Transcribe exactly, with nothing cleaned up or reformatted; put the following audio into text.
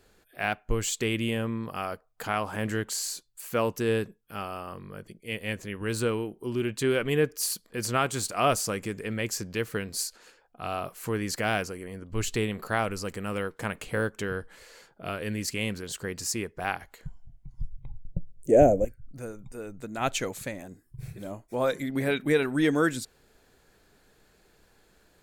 at Busch Stadium. Uh, Kyle Hendricks felt it. Um, I think Anthony Rizzo alluded to it. I mean, it's it's not just us. Like it, it makes a difference uh, for these guys. Like I mean, the Busch Stadium crowd is like another kind of character uh, in these games, and it's great to see it back. Yeah, like the the the Nacho fan, you know. Well, we had we had a reemergence.